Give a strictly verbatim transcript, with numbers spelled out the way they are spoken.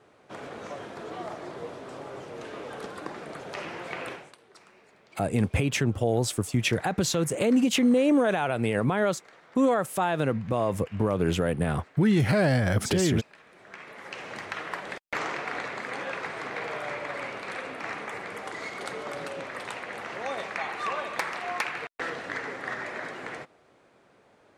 Uh, in patron polls for future episodes, and you get your name read out on the air. Myros, who are five and above brothers right now? We have Sisters. David.